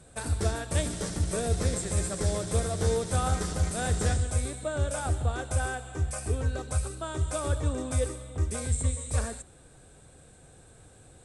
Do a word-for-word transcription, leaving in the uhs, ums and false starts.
Kabaneng kebisnis motor buta ngajang di perapatan ulama mangko duit disingkat